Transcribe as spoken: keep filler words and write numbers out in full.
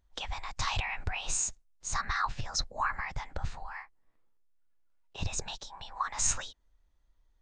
given a tighter embrace, somehow feels warmer than before. It is making me want to sleep.